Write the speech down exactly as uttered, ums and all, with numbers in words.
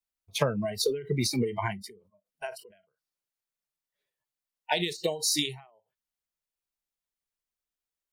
term, right? So there could be somebody behind two of them. That's whatever. I just don't see how